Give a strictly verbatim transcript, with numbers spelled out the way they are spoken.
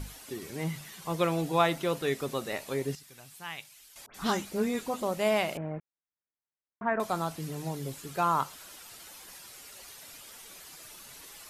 っていうね。まあ、これもご愛嬌ということでお許しください。はい。ということで、えー、入ろうかなというふうに思うんですが、